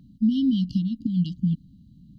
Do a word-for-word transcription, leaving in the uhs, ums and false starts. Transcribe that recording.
Maama akarakunda